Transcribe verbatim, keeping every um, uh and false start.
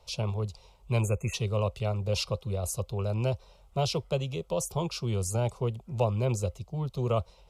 sem, hogy nemzetiség alapján beskatujázható lenne, mások pedig épp azt hangsúlyozzák, hogy van nemzeti kultúra,